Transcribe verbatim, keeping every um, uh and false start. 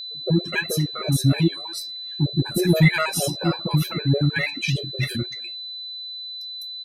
twenty per scenarios, but the figures are often arranged differently.